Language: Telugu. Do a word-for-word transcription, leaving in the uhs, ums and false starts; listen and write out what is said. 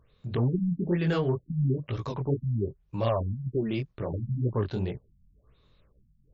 దొంగలింటికి వెళ్ళిన వస్తువులు దొరకకపోతుంది. మా అమ్మాయి పెళ్లి ప్రమాదంలో పడుతుంది.